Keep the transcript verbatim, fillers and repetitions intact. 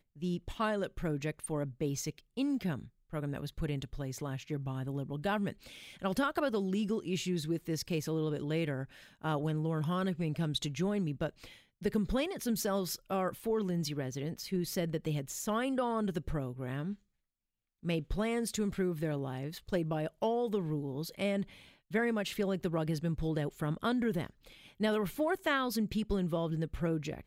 the pilot project for a basic income program that was put into place last year by the Liberal government. And I'll talk about the legal issues with this case a little bit later uh, when Lorne Honickman comes to join me. But the complainants themselves are four Lindsay residents who said that they had signed on to the program, made plans to improve their lives, played by all the rules, and very much feel like the rug has been pulled out from under them. Now, there were four thousand people involved in the project,